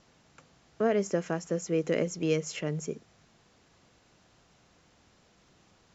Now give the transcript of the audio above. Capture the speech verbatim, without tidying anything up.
What IS The fastest Way to S B S Transit